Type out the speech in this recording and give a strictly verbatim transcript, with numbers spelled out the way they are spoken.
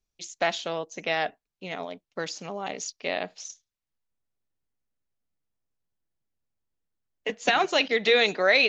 special to get, you know, like personalized gifts. It sounds like you're doing great.